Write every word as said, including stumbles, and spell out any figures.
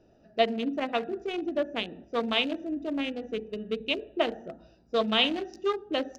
That means I have to change the sign. So minus into minus, it will become plus. So minus two plus